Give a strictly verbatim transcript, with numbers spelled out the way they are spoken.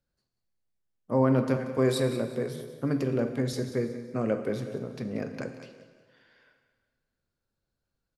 O bueno, también puede ser la P S. No mentira, la P S P. No, la P S P no tenía táctil.